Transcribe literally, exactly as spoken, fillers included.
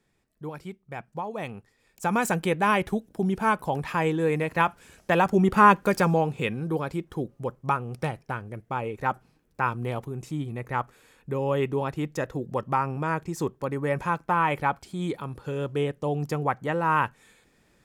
ดวงอาทิตย์แบบว้าวแหว่งสามารถสังเกตได้ทุกภูมิภาคของไทยเลยนะครับแต่ละภูมิภาคก็จะมองเห็นดวงอาทิตย์ถูกบดบังแตกต่างกันไปครับตามแนวพื้นที่นะครับโดยดวงอาทิตย์จะถูกบดบังมากที่สุดบริเวณภาคใต้ครับที่อำเภอเบตงจังหวัดยะลา